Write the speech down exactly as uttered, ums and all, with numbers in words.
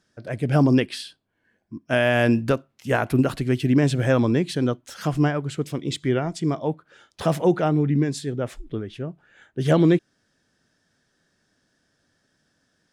Ik heb helemaal niks. En dat, ja, toen dacht ik, weet je, die mensen hebben helemaal niks. En dat gaf mij ook een soort van inspiratie. Maar ook, het gaf ook aan hoe die mensen zich daar voelden, weet je wel. Dat je helemaal niks...